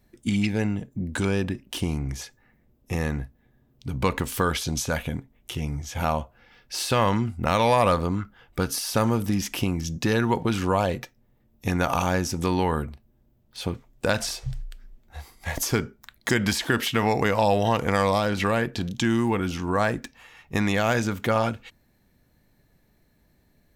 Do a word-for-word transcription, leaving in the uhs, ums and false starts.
Even good kings in the book of First and Second Kings, how some, not a lot of them, but some of these kings did what was right in the eyes of the Lord. So that's that's a good description of what we all want in our lives, right? To do what is right in the eyes of God.